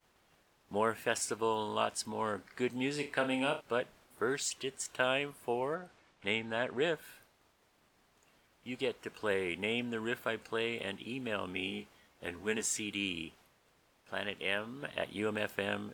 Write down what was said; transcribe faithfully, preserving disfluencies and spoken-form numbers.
More festival and lots more good music coming up, but first it's time for Name That Riff. You get to play Name the Riff I Play and email me and win a C D. planet m at u m f m